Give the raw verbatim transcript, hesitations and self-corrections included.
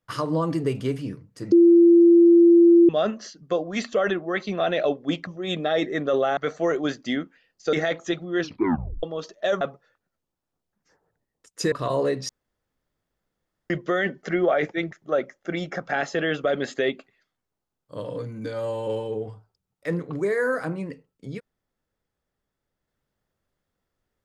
How long did they give you to do? Months, but we started working on it a week every night in the lab before it was due. So hectic, we were almost every to college. We burnt through, I think, like three capacitors by mistake. Oh no. And where, I mean, you